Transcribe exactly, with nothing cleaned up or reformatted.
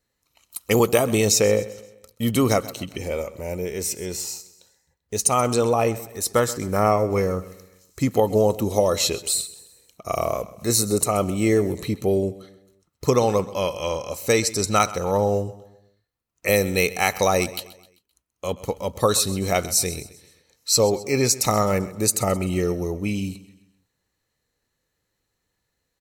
And with that being said, you do have to keep your head up, man. It's it's it's times in life, especially now, where people are going through hardships. Uh, this is the time of year when people put on a, a, a face that's not their own, and they act like a, a person you haven't seen. So it is time, this time of year, where we